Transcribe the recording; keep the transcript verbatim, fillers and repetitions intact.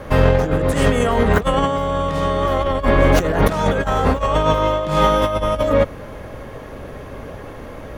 Je veux t'aimer encore, j'ai l'attends de l'amour.